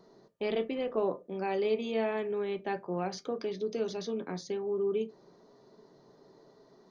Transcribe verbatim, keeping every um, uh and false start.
Errepideko galerianoetako askok ez dute osasun asegururik.